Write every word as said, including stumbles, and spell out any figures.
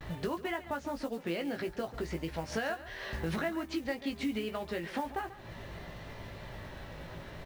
Doper la croissance européenne, rétorquent ses défenseurs. Vrai motif d'inquiétude et éventuel fantasme